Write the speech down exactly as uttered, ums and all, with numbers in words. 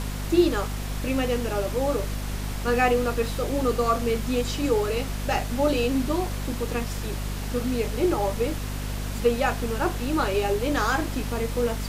mattina prima di andare a lavoro, magari una persona, uno dorme dieci ore, beh, volendo tu potresti dormire alle nove, svegliarti un'ora prima e allenarti, fare colazione